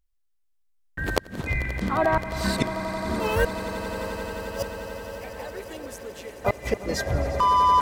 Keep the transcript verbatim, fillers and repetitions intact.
Ahora. Everything was legit. Up to this point.